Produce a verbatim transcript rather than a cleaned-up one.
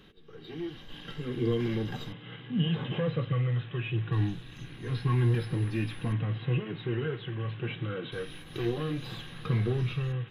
Главным образом. И сейчас основным источником, основным местом, где эти плантации сажаются, является Юго-Восточная Азия. Таиланд, Камбоджа.